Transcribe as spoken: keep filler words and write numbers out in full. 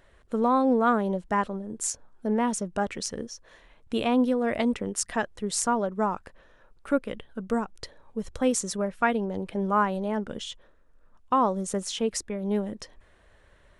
The long line of battlements, the massive buttresses, the angular entrance cut through solid rock, crooked, abrupt, with places where fighting men can lie in ambush. All is as Shakespeare knew it.